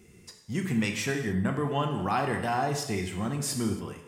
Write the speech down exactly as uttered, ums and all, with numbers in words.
you can make sure your number one ride or die stays running smoothly.